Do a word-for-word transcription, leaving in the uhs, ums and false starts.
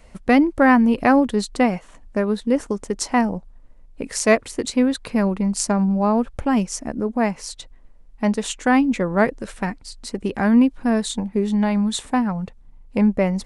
Of Ben Brann the elder's death there was little to tell, except that he was killed in some wild place at the west, and a stranger wrote the fact to the only person whose name was found in Ben's